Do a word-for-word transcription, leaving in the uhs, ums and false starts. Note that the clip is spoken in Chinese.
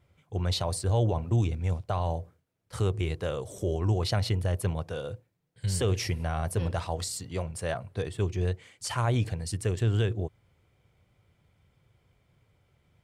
我们小时候网络也没有到特别的活络，像现在这么的社群啊、嗯、这么的好使用这样。对，所以我觉得差异可能是这个，所以说我